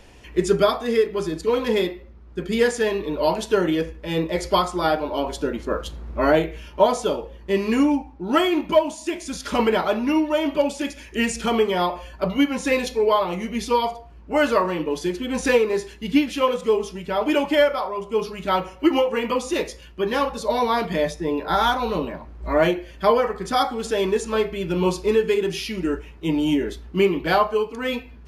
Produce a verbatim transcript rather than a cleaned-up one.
It's about to hit, was it? It's going to hit the P S N in August thirtieth and Xbox Live on August thirty-first. All right. Also, a new Rainbow Six is coming out. A new Rainbow Six is coming out. We've been saying this for a while on Ubisoft. Where's our Rainbow Six? We've been saying this. You keep showing us Ghost Recon. We don't care about Ghost Recon. We want Rainbow Six. But now with this online pass thing, I don't know now. All right. However, Kotaku was saying this might be the most innovative shooter in years. Meaning Battlefield three,